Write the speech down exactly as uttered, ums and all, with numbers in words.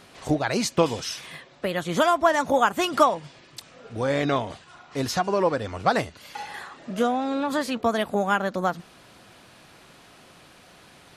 Jugaréis todos. Pero si solo pueden jugar cinco. Bueno, el sábado lo veremos, ¿vale? Yo no sé si podré jugar de todas